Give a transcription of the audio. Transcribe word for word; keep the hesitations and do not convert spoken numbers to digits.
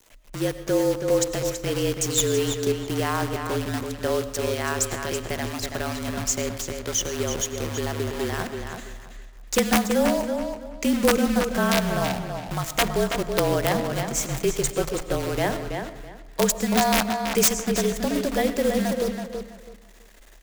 Για το πώς τα έχει φέρει έτσι η ζωή και τι άδικο είναι αυτό και ας τα καλύτερα μας χρόνια μας έτυχε αυτός ο ιός και μπλα μπλα μπλα. Και να δω τι μπορώ να κάνω με αυτά που έχω τώρα, με τις συνθήκες που έχω τώρα, ώστε να τις εκμεταλλευτώ με τον καλύτερο δυνατό